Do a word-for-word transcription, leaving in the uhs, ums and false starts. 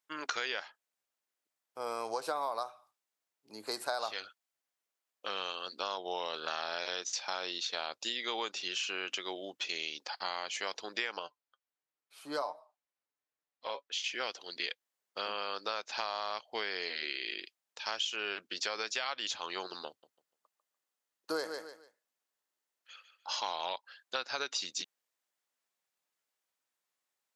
嗯，可以。嗯，我想好了，你可以猜了。行。嗯，那我来猜一下。第一个问题是，这个物品它需要通电吗？需要。哦，需要通电。嗯，那它会，它是比较在家里常用的吗？对。好，那它的体积。